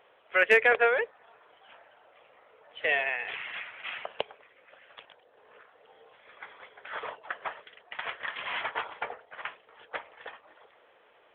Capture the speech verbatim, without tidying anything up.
Perhatikan sahabat. Cek.